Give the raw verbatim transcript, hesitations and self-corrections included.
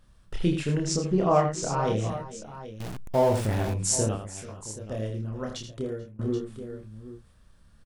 Patroness of the arts, I am. All for having set up the bed in a wretched garret roof.